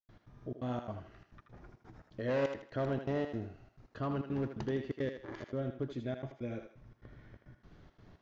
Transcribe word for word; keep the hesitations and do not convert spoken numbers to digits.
Wow. Eric coming in. Coming in with the big hit. Go ahead and put you down for that.